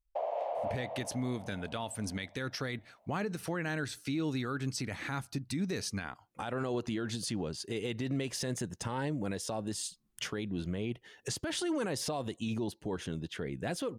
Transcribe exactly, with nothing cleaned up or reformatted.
Pick gets moved, then the Dolphins make their trade. Why did the 49ers feel the urgency to have to do this now? I don't know what the urgency was. It, it didn't make sense at the time when I saw this trade was made, especially when I saw the Eagles portion of the trade. That's what